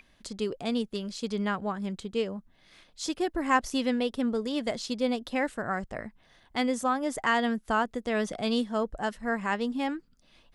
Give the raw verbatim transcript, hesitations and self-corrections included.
to do anything she did not want him to do. She could perhaps even make him believe that she didn't care for Arthur, and as long as Adam thought that there was any hope of her having him,